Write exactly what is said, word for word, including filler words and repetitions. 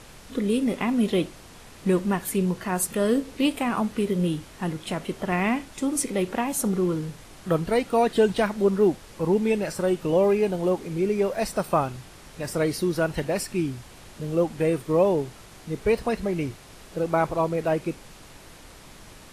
ตุลีในอเมริกลูกมักซิมุคาสเกอร์วิกาอมปิรนีอาลูกชาพิตราชุ่มสิกได้ปลายสมรูลดนตรีก็เชิงจับบุญรูปรูเมียนเนสไรกลอเรียนังโลกเอมิลิโอเอสตาฟานเนสไรซูซานเทเดสกีนังโลกเดฟโกรในเปทไม่ทำไมนี่ตระบาปรอเมไดกิต